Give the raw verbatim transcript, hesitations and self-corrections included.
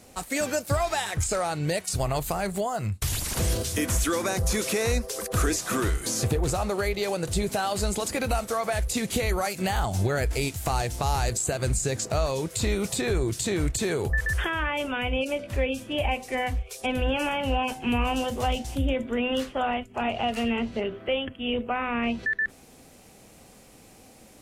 Feel Good Throwbacks are on Mix one oh five point one. It's Throwback two K with Chris Cruz. If it was on the radio in the two thousands, let's get it on Throwback two K right now. We're at eight five five, seven six zero, two two two two. Hi, my name is Gracie Ecker, and me and my mom would like to hear Bring Me to Life by Evanescence. Thank you. Bye.